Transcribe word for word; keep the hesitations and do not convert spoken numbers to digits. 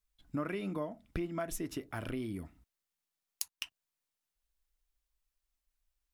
Noringo piny mar seche ariyo.